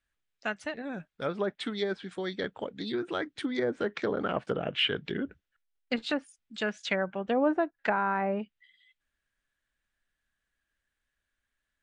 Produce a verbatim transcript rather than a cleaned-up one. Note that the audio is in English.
That's it. Yeah, that was like two years before he got caught. He was like two years of killing after that shit, dude. It's just, just terrible. There was a guy